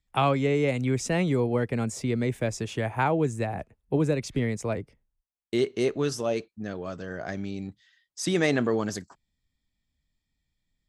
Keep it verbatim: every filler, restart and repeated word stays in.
Oh, yeah, yeah, and you were saying you were working on C M A Fest this year. How was that? What was that experience like? It it was like no other. I mean, C M A number one is a